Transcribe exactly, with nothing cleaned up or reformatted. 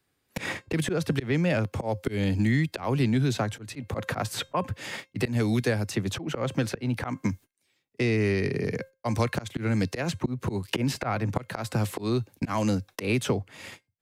Det betyder også, at det bliver ved med at poppe nye daglige nyhedsaktualitet-podcasts op. I den her uge, der har T V to så også meldt sig ind i kampen øh, om podcastlytterne med deres bud på Genstart, en podcast, der har fået navnet Dato.